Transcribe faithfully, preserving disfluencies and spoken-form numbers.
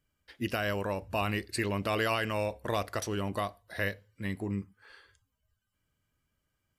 Itä-Eurooppaan, niin silloin tämä oli ainoa ratkaisu, jonka he niin kuin